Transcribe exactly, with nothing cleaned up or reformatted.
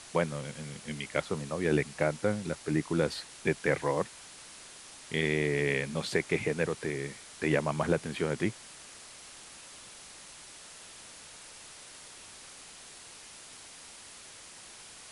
bueno, en, en mi caso a mi novia le encantan las películas de terror. Eh, no sé qué género te, te llama más la atención a ti.